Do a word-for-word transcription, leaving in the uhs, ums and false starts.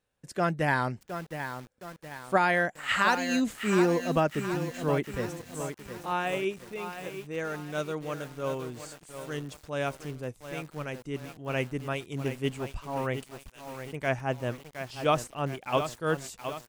It's gone down. It's gone down. It's gone down. Fryer, how Fryer, do you feel do you about the feel Detroit about Pistons? Detroit Pistons? I think that they're another one of those fringe playoff teams. I think when I did when I did my individual power ranking, I think I had them just on the outskirts